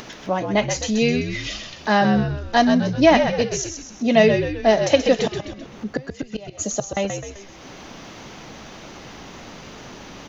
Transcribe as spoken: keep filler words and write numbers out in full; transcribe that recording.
right next to you. Um, and yeah, it's, you know, uh, take your time, go through the exercise.